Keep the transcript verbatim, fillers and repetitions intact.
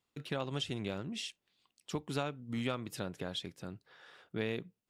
kiralama şeyin gelmiş. Çok güzel büyüyen bir trend gerçekten. Ve